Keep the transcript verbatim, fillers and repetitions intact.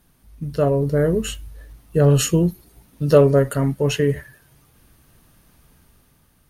del d'Eus i al sud del de Campossí.